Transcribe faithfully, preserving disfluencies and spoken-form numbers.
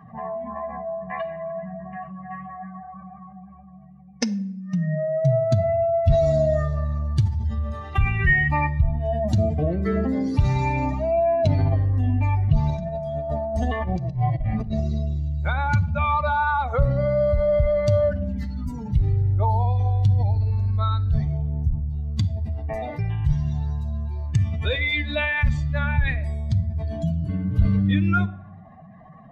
Late last night in the